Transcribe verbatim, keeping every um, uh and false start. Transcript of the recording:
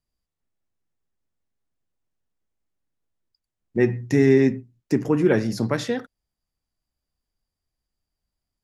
Mais tes, tes produits là, ils sont pas chers?